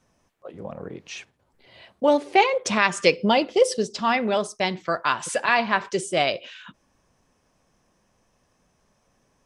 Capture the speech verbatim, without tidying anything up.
what you want to reach. Well, fantastic, Mike. This was time well spent for us, I have to say.